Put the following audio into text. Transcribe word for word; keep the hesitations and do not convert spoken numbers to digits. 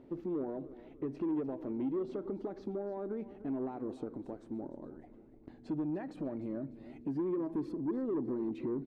femoral, it's going to give off a medial circumflex femoral artery and a lateral circumflex femoral artery. So the next one here is going to give off this weird little branch here